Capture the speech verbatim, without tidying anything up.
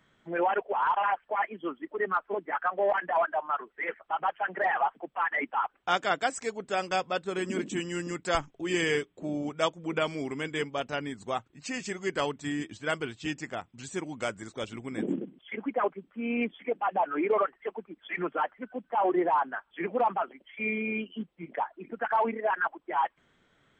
mwe wari kuharaswa izvozvi kune masoja akangowanda wanda mumaruzevha. Mabatsangira havasi kupada ipapo. Aka kasike kutanga bato renyu richinyunyuta uye kuda kubuda muhurumende yemubatanidzwa. Chii chiri kuita kuti zvirambe zvichiitika zvisiri kugadziriswa zviri kunetsa? Chiri kuita kuti tisvike padanho iroro ndechekuti zvinhu zvatiri kutaurirana zviri kuramba zvichiitika. Isu takawirirana kuti hati